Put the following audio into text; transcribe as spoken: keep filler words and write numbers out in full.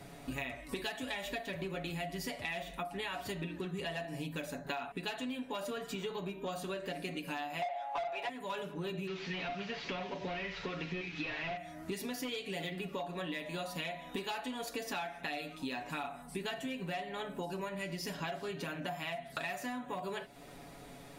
है। पिकाचू ऐश का चड्डी बड्डी है जिसे ऐश अपने आप से बिल्कुल भी अलग नहीं कर सकता। पिकाचू ने इम्पॉसिबल चीजों को भी पॉसिबल करके दिखाया है और बिना इवॉल्व हुए भी उसने अपने से स्ट्रॉन्ग ओपोनेंट्स को डिफीट किया है, जिसमें से एक लेजेंडरी पोकेमॉन लेटियोस है। पिकाचू ने उसके साथ टाई किया था। पिकाचू एक वेल नोन पोकेमॉन है जिसे हर कोई जानता है और ऐसा हम पोकेमॉन